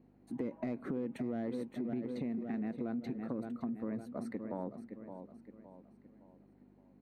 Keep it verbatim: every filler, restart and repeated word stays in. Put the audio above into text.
The Acquired rights to Big Ten and Atlantic Coast Conference basketball.